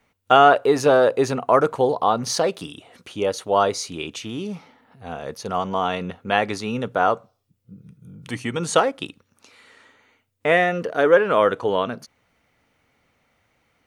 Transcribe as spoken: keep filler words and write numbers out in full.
uh, is a is an article on Psyche, P S Y C H E. Uh, it's an online magazine about the human psyche. And I read an article on it.